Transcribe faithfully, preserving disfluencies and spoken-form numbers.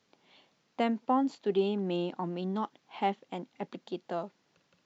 tampons today may or may not have an applicator